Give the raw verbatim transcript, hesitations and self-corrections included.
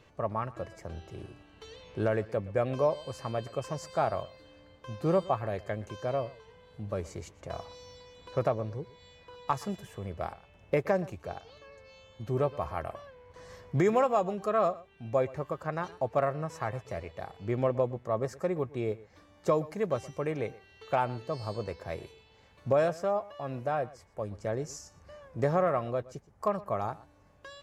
प्रमाण करछन्ति। ललित व्यंग और सामाजिक संस्कार दूर पहाड़ एकांकिकार वैशिष्ट्य। श्रोता बंधु आसंतु शुणिबा एकांकिका दूर पहाड़। विमल बाबूंकर बैठकखाना अपराह्न साढ़े चारिटा। विमल बाबू प्रवेश करी गोटे चौकी बसी पड़े क्लांत भाव देखाई। बयस अंदाज पैंचाश। देहर रंग चिक्कण कला।